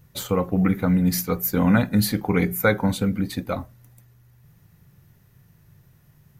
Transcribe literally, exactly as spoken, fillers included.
verso la pubblica amministrazione in sicurezza e con semplicità.